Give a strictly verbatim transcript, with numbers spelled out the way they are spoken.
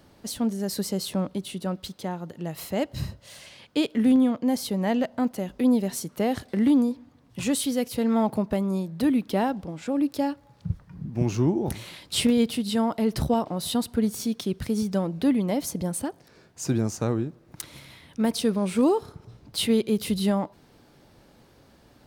des associations étudiantes picardes, la F E P, et l'Union nationale interuniversitaire, l'U N I. Je suis actuellement en compagnie de Lucas. Bonjour Lucas. Bonjour. Tu es étudiant L trois en sciences politiques et président de l'U N E F, c'est bien ça ? C'est bien ça, oui. Mathieu, bonjour. Tu es étudiant